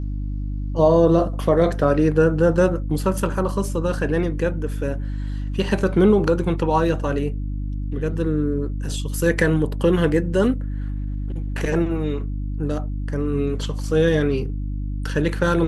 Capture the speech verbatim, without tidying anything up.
اه لا، اتفرجت عليه. ده ده ده مسلسل حالة خاصة، ده خلاني بجد في في حتت منه بجد كنت بعيط عليه. بجد ال- الشخصية كان متقنها جدا. كان لا كان شخصية يعني تخليك فعلا